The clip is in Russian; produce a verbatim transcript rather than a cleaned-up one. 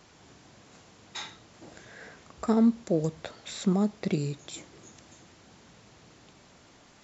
компот смотреть